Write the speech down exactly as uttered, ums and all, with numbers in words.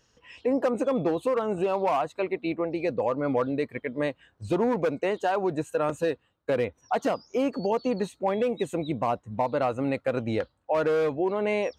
लेकिन कम से कम दो सौ रन जो हैं वो आजकल के टी ट्वेंटी के दौर में, मॉडर्न डे क्रिकेट में जरूर बनते हैं, चाहे वो जिस तरह से करें। अच्छा, एक बहुत ही डिसअपॉइंटिंग किस्म की बात बाबर आजम ने कर दी है, और वो उन्होंने